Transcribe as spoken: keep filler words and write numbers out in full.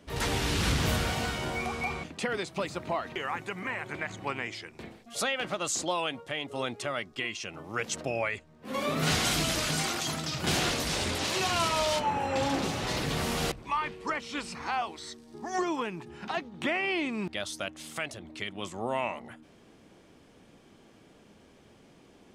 Tear this place apart. Here, I demand an explanation. Save it for the slow and painful interrogation, rich boy. No! My precious house! Ruined again! Guess that Fenton kid was wrong.